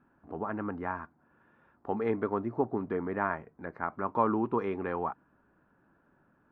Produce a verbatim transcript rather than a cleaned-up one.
ผมว่าอันนั้นมันยากผมเองเป็นคนที่ควบคุมตัวเองไม่ได้นะครับแล้วก็รู้ตัวเองเร็วอ่ะ